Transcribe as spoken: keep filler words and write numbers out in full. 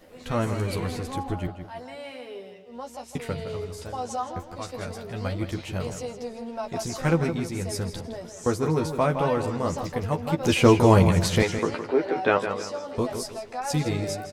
time and resources to produce. Moi, ça fait trois ans que je fais du and my YouTube channel. It's incredibly easy and simple. For as little as five dollars a month, you can help keep the show going in exchange for exclusive downloads, books, C Ds,